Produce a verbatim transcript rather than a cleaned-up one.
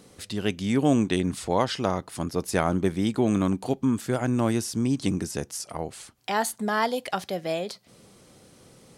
Die Regierung den Vorschlag von sozialen Bewegungen und Gruppen für ein neues Mediengesetz auf. Erstmalig auf der Welt